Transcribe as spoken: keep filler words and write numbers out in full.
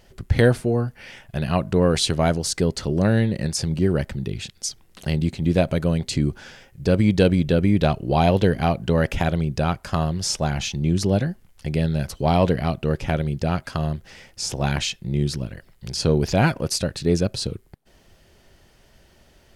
prepare for, an outdoor survival skill to learn, and some gear recommendations. And you can do that by going to www.wilderoutdooracademy.com slash newsletter. Again, that's wilderoutdooracademy.com slash newsletter. And so with that, let's start today's episode.